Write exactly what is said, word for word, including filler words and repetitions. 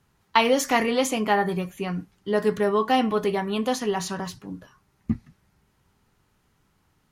Hay dos carriles en cada dirección, lo que provoca embotellamientos en las horas punta.